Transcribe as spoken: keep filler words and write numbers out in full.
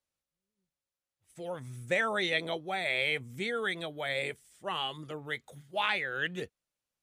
for varying away, veering away from the required